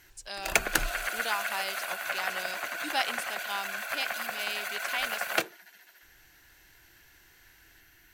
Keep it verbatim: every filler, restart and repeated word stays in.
ähm, oder halt auch gerne über Instagram, per E-Mail. Wir teilen das auch